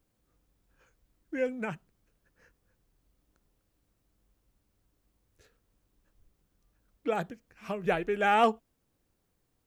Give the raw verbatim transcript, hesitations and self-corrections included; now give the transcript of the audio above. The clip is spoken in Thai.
เรื่องนั้นกลายเป็นข่าวใหญ่ไปแล้ว